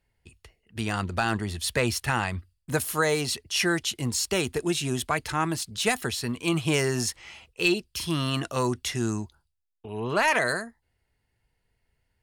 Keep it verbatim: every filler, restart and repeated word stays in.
beyond the boundaries of space-time, the phrase church and state that was used by Thomas Jefferson in his eighteen oh two letter